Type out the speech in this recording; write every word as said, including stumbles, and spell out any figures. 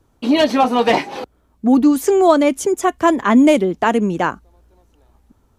모두 승무원의 침착한 안내를 따릅니다.